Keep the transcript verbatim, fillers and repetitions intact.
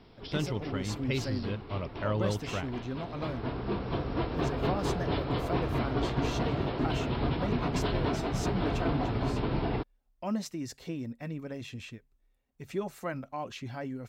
Central train paces it on a parallel track. You're not alone. There's a vast network of fellow fans who share your passion and may be experiencing similar challenges. Honesty is key in any relationship. If your friend asks you how you are